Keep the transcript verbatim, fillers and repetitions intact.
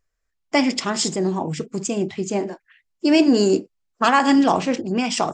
但是长时间的话，我是不建议推荐的，因为你麻辣烫你老是里面少